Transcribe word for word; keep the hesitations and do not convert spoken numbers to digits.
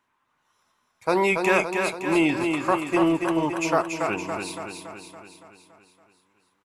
Can you get me the cracking contraptions?